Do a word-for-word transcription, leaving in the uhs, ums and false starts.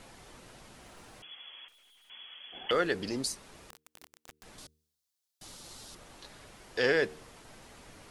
Öyle bilim. Evet.